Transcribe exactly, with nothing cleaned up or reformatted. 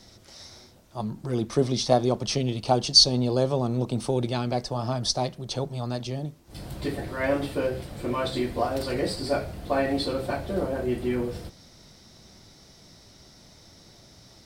I'm really privileged to have the opportunity to coach at senior level and looking forward to going back to our home state, which helped me on that journey. Different ground for, for most of your players, I guess. Does that play any sort of factor, or how do you deal with